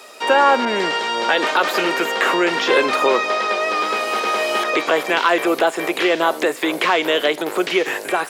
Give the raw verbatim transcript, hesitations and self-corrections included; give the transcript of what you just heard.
Dann ein absolutes Cringe-Intro. Ich rechne also das Integrieren, hab deswegen keine Rechnung von dir. Sagst